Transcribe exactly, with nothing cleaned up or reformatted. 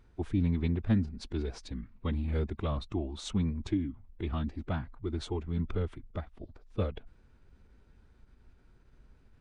A feeling of independence possessed him when he heard the glass doors swing to behind his back with a sort of imperfect baffled thud.